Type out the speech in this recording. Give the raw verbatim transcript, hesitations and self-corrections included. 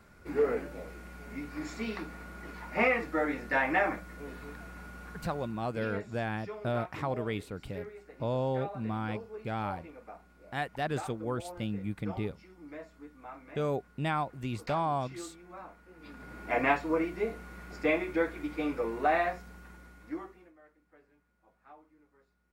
Good. You, you see, Hansberry is dynamic. Tell a mother that uh, how to raise their kid. Oh my God, that that is the worst thing you can do. So now these dogs, and that's what he did. Stanley Durkee became the last European American president of Howard University.